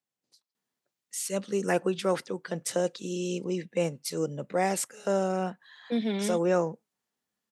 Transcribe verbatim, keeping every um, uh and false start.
Simply, like, we drove through Kentucky, we've been to Nebraska, so Mhm. we'll